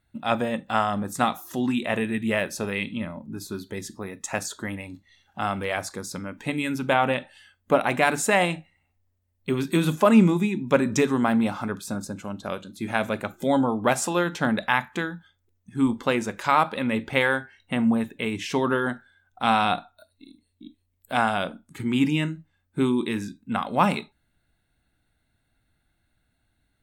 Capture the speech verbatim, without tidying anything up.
of it. Um, it's not fully edited yet, so they, you know, this was basically a test screening. Um, they asked us some opinions about it, but I gotta say, it was it was a funny movie, but it did remind me one hundred percent of Central Intelligence. You have like a former wrestler turned actor who plays a cop, and they pair him with a shorter uh, uh, comedian who is not white.